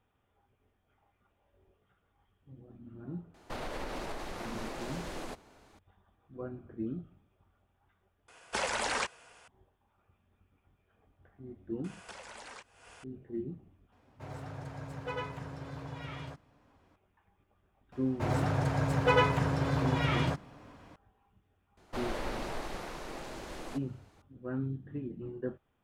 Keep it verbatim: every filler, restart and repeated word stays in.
one one, one three, three two, three three, two one, one three in the